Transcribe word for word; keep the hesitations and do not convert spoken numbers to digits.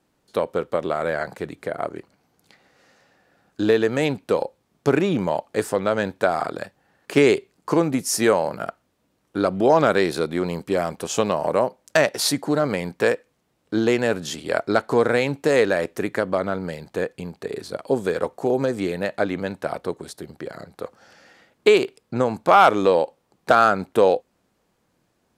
sto per parlare anche di cavi. L'elemento primo e fondamentale che condiziona la buona resa di un impianto sonoro è sicuramente l'energia, la corrente elettrica banalmente intesa, ovvero come viene alimentato questo impianto. E non parlo tanto